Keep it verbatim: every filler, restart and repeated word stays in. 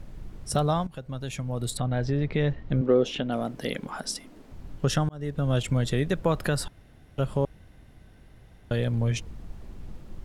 سلام خدمت شما دوستان عزیزی که امروز شنونده ما هستیم. خوش آمدید به مجموعه جدید پادکست خود. مجد